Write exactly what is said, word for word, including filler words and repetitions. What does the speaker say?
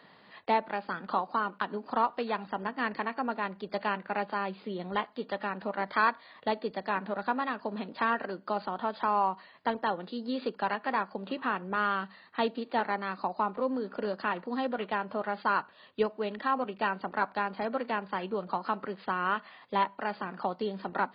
ได้ประสานขอความอนุเคราะห์ไปยังสำนักงานคณะกรรมการกิจการกระจายเสียงและกิจการโทรทัศน์และกิจการโทรคมนาคมแห่งชาติหรือกสทช.ตั้งแต่วันที่ยี่สิบกรกฎาคมที่ผ่านมาให้พิจารณาขอความร่วมมือเครือข่ายผู้ให้บริการโทรศัพท์ยกเว้นค่าบริการสำหรับการใช้บริการสายด่วนขอคำปรึกษาและประสานขอเตียงสำหรับ